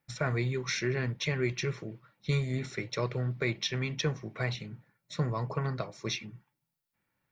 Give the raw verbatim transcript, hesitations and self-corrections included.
范围有时任建瑞知府，因与匪交通被殖民政府判刑，送往昆仑岛服刑。